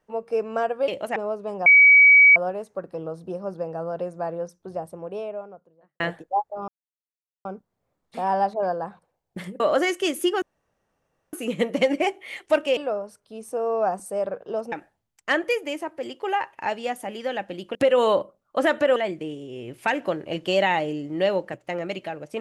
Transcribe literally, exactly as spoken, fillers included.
como que Marvel, eh, o sea, nuevos Vengadores, porque los viejos Vengadores, varios, pues ya se murieron, otros ya se retiraron. Shalala, shalala. O sea, es que sigo sin entender, porque los quiso hacer los... Antes de esa película había salido la película, pero, o sea, pero el de Falcon, el que era el nuevo Capitán América, algo así.